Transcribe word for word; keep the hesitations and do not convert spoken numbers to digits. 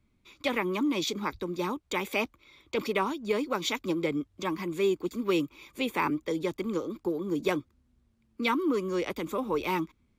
cho rằng nhóm này sinh hoạt tôn giáo trái phép. Trong khi đó, giới quan sát nhận định rằng hành vi của chính quyền vi phạm tự do tín ngưỡng của người dân. Nhóm mười người ở thành phố Hội An